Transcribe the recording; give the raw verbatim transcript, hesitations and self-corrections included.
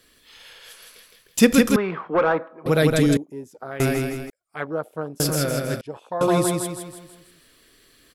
Typically, what I what, what I do is I I reference uh, Johari's